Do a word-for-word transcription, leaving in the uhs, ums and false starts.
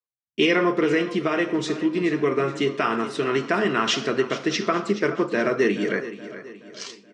Erano presenti varie consuetudini riguardanti età, nazionalità e nascita dei partecipanti per poter aderire.